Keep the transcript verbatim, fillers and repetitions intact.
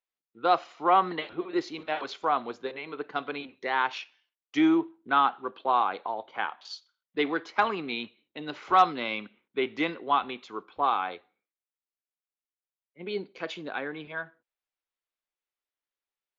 The from, who this email was from, was the name of the company dash do not reply, all caps. They were telling me in the from name they didn't want me to reply. Maybe catching the irony here?